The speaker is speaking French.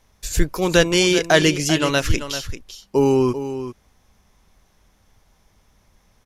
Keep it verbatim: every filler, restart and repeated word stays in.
fut condamné à l'exil en Afrique, au